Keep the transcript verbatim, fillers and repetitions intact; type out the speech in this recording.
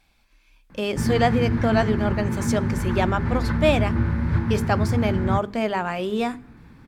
Eh, soy la directora de una organización que se llama Prospera y estamos en el norte de la bahía,